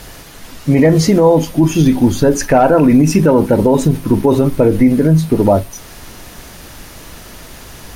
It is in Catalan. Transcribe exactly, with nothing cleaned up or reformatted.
Mirem si no els cursos i cursets que ara a l'inici de la tardor se'ns proposen per a tindre'ns torbats.